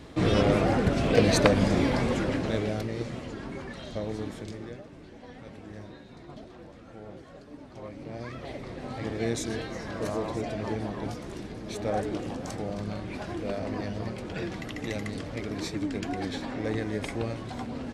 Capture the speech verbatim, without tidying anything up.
all'esterno dei reali Paolo di famiglia, Adriano, Cavalcante, agradece por votre atendimento, estar com a minha e a minha agradecido depois. Leia-lhe a